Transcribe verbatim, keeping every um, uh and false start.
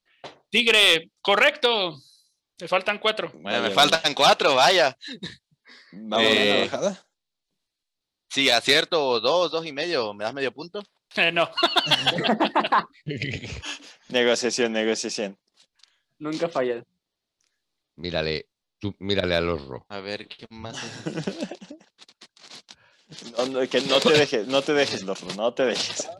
Tigre, correcto. Me faltan cuatro. Bueno, me faltan cuatro, vaya. ¿Vamos eh, a la bajada? Sí, acierto dos, dos y medio. ¿Me das medio punto? Eh, no. Negociación, negociación. Nunca fallas. Mírale, tú mírale al horro. A ver, ¿qué más? no, no, que no te dejes, no te dejes, Lofro, no te dejes.